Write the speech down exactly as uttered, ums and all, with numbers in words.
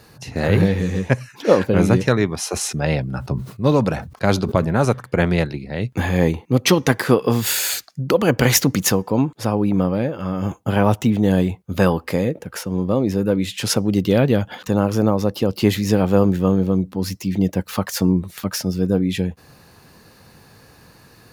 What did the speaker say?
Hej. Hey, hey, hey. Čo, zatiaľ iba sa smejem na tom. No dobre, každopádne nazad k Premier League, hej? Hej, no čo, tak v, dobre prestupy celkom, zaujímavé a relatívne aj veľké, tak som veľmi zvedavý, čo sa bude diať a ten Arsenal zatiaľ tiež vyzerá veľmi, veľmi, veľmi pozitívne, tak fakt som, fakt som zvedavý, že